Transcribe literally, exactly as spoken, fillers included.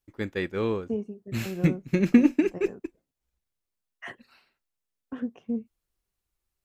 cincuenta y dos. Sí, cincuenta y dos. cincuenta y dos. Ok.